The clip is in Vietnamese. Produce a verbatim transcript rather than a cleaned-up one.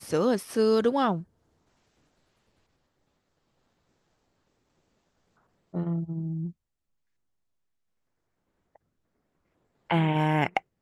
Sữa hồi xưa đúng không? Ừm, À,